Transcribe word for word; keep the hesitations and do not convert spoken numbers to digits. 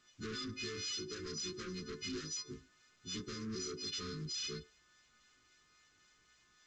Nasi pierwszy temat zupełnie po pijacku. Zupełnie zakochając się.